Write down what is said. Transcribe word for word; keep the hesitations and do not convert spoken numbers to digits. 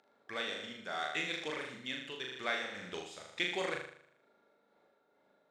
Playa Linda, en el corregimiento de Playa Mendoza, que corre